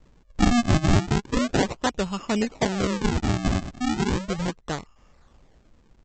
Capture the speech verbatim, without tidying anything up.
ৰাস্তা প্ৰশাসনিক সম্বন্ধী বিভক্ত